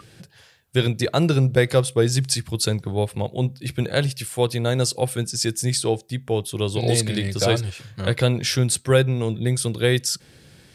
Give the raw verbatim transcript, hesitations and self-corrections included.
während die anderen Backups bei siebzig Prozent geworfen haben. Und ich bin ehrlich, die forty-niners Offense ist jetzt nicht so auf Deep Balls oder so nee, ausgelegt. Nee, nee, das heißt, ja. er kann schön spreaden und links und rechts